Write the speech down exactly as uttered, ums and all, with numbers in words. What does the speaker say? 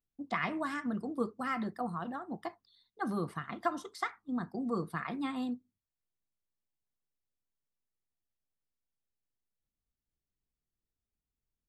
trải qua, mình cũng vượt qua được câu hỏi đó một cách nó vừa phải, không xuất sắc nhưng mà cũng vừa phải nha em.